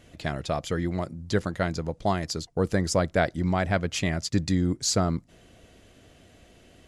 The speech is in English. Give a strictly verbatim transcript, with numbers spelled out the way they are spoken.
countertops, or you want different kinds of appliances or things like that, you might have a chance to do some